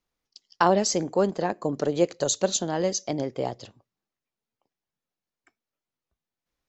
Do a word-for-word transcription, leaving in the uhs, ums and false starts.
Ahora se encuentra con proyectos personales en el teatro.